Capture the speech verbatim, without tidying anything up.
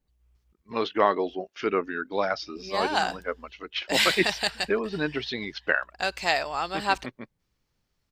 most goggles won't fit over your glasses, so yeah. I didn't really have much of a choice. It was an interesting experiment. Okay, well, I'm going to have to